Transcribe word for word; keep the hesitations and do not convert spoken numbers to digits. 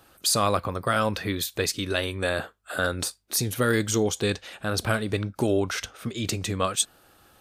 Sarlacc on the ground, who's basically laying there and seems very exhausted and has apparently been gorged from eating too much.